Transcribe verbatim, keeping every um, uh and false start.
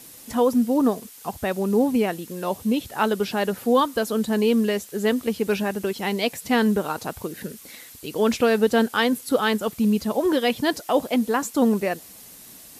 tausend Wohnungen. Auch bei Vonovia liegen noch nicht alle Bescheide vor. Das Unternehmen lässt sämtliche Bescheide durch einen externen Berater prüfen. Die Grundsteuer wird dann eins zu eins auf die Mieter umgerechnet. Auch Entlastungen werden